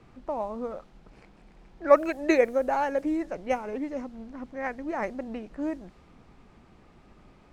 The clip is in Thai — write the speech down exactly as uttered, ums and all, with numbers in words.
ต่อเหอะลดเงินเดือนก็ได้แล้วพี่สัญญาเลยพี่จะทำทำงานทุกอย่างให้มันดีขึ้น